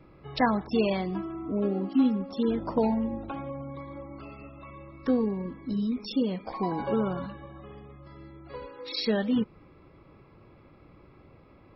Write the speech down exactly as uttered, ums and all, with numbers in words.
照见五蕴皆空，度一切苦厄，舍利